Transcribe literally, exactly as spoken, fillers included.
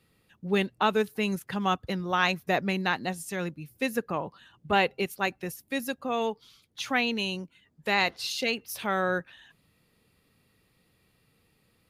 when other things come up in life that may not necessarily be physical, but it's like this physical training that shapes her